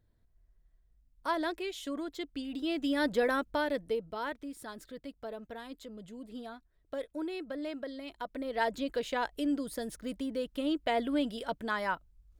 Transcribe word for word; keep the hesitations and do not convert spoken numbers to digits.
हालां के शुरू च पीढ़ियें दियां ज'ड़ां भारत दे बाह्‌र दी सांस्कृतिक परंपराएं च मजूद हियां, पर उ'नें बल्लें बल्लें अपने राज्यें कशा हिंदू संस्कृति दे केईं पैह्‌लुएं गी अपनाया।